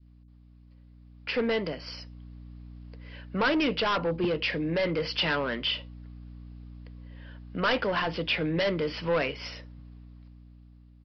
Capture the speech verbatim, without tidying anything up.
Tremendous. My new job will be a tremendous challenge. Michael has a tremendous voice.